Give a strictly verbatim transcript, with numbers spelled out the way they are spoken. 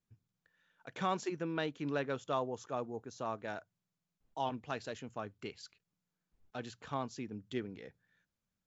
I can't see them making Lego Star Wars Skywalker Saga on PlayStation five disc. I just can't see them doing it.